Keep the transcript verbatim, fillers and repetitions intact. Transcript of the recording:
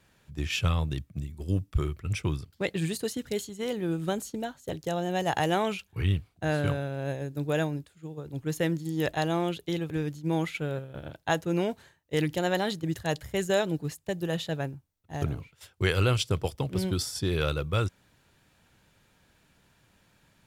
des chars, des, des groupes, euh, plein de choses. Oui, je veux juste aussi préciser, le vingt-six mars, il y a le carnaval à Allinges. Oui, bien euh, sûr. Donc voilà, on est toujours donc le samedi à Allinges et le, le dimanche euh, à Thonon. Et le carnaval à Allinges, il débutera à treize heures, donc au stade de la Chavanne. À oui, Allinges, c'est important parce mmh. que c'est à la base